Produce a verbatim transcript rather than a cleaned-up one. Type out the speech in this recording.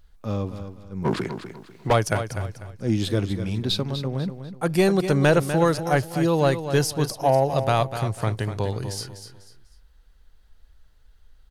of the movie. Why is that? Oh, you just got to be mean to someone to win? Again, with the metaphors, I feel like this was all about confronting bullies.